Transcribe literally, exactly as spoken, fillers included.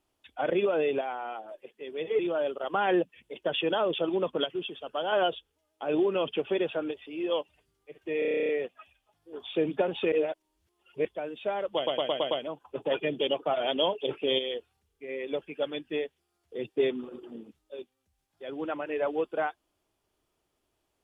arriba de la este, vereda, arriba del ramal, estacionados, algunos con las luces apagadas. Algunos choferes han decidido este, sentarse, descansar. Bueno, bueno, bueno, esta gente enojada, ¿no? Este, que lógicamente, este, de alguna manera u otra,